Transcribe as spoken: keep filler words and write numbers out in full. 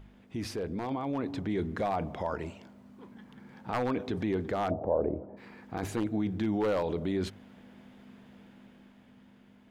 He said, Mom, I want it to be a God party. I want it to be a God party. I think we do well to be as